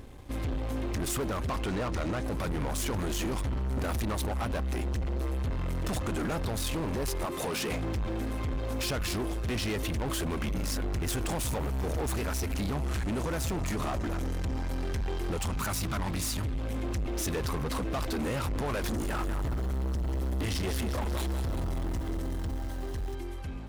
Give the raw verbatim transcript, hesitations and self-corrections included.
Le souhait d'un partenaire d'un accompagnement sur mesure, d'un financement adapté, pour que de l'intention naisse un projet. Chaque jour, P G F I Banque se mobilise et se transforme pour offrir à ses clients une relation durable. Notre principale ambition, c'est d'être votre partenaire pour l'avenir. P G F I Banque.